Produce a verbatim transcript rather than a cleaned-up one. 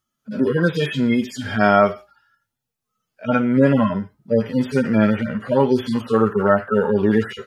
the organization needs to have, at a minimum, like incident management and probably some sort of director or leadership